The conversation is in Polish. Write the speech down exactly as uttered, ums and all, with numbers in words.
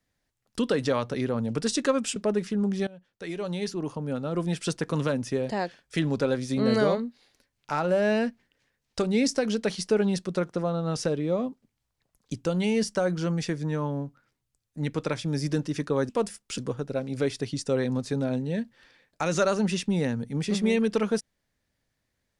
Tutaj działa ta ironia, bo to jest ciekawy przypadek filmu, gdzie ta ironia jest uruchomiona również przez te konwencje tak. filmu telewizyjnego, no. ale to nie jest tak, że ta historia nie jest potraktowana na serio i to nie jest tak, że my się w nią nie potrafimy zidentyfikować pod bohaterami, wejść w tę historię emocjonalnie, ale zarazem się śmiejemy. I my się mhm. śmiejemy trochę